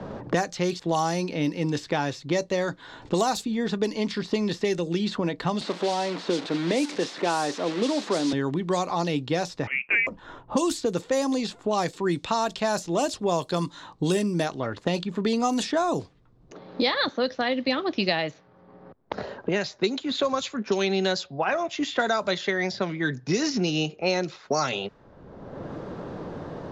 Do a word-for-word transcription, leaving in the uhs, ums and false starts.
That takes flying and in the skies to get there. The last few years have been interesting to say the least when it comes to flying, so to make the skies a little friendlier, we brought on a guest to host of the Families Fly Free podcast. Let's welcome Lynn Mettler. Thank you for being on the show. Yeah, so excited to be on with you guys. Yes, thank you so much for joining us. Why don't you start out by sharing some of your Disney and flying?